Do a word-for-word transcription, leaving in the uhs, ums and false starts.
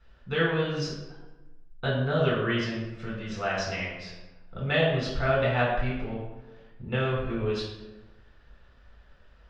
There was another reason for these last names. A man was proud to have people know who was